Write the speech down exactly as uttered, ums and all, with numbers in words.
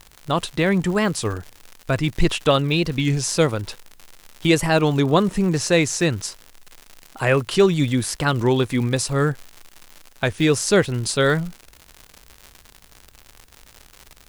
not daring to answer, but he pitched on me to be his servant. He has had only one thing to say since. "I'll kill you, you scoundrel, if you miss her." "I feel certain, sir."